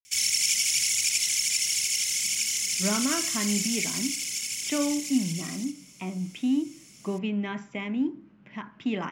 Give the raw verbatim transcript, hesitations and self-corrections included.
Rama Kanibiran, Zhou Yunnan, and P. Govindasamy Pillai.